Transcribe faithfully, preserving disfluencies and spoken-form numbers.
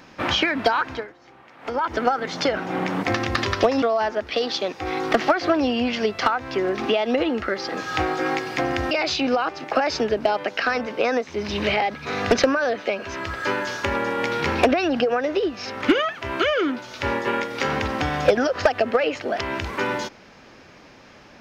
Sure, doctors, but lots of others too. When you enroll as a patient, the first one you usually talk to is the admitting person. He asks you lots of questions about the kinds of illnesses you've had and some other things. And then you get one of these. Mm-mm. It looks like a bracelet.